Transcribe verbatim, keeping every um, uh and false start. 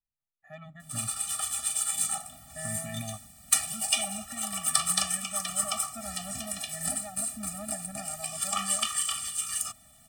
حلو جدا. آه بص ممكن نرجع لورا اكتر. انا مثلا يعني هرجع نفس من زمان لان انا على مدار